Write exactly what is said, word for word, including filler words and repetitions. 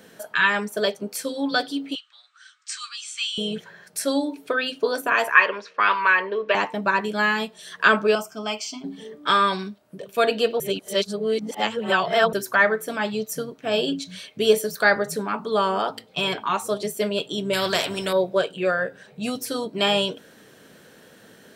I'm selecting two lucky people to receive two free full-size items from my new Bath and Body line, Umbriel's collection. Um, for the giveaway, y'all subscriber to my YouTube page, be a subscriber to my blog, and also just send me an email letting me know what your YouTube name